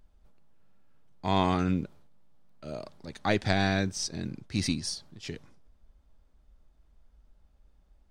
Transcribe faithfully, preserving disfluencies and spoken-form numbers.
on uh, like iPads and P Cs and shit.